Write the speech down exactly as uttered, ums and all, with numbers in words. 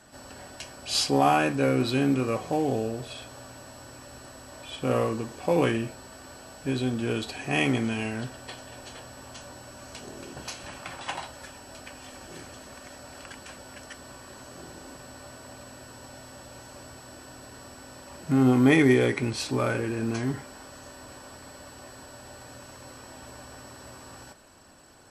slide those into the holes so the pulley isn't just hanging there. Uh, maybe I can slide it in there.